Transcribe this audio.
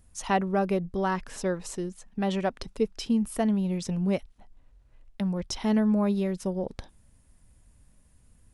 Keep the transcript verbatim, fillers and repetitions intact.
had rugged black surfaces measured up to fifteen centimeters in width and were ten or more years old.